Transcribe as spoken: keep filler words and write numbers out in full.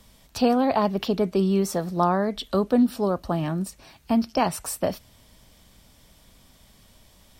Taylor advocated the use of large, open floor plans and desks that